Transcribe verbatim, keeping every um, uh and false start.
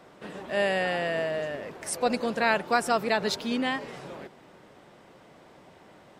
uh, que se pode encontrar quase ao virar da esquina.